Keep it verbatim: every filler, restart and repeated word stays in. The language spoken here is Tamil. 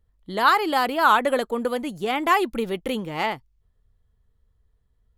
லாரி லாரியா ஆடுகள கொண்டு வந்து ஏன்டா இப்படி வெட்றீங்க?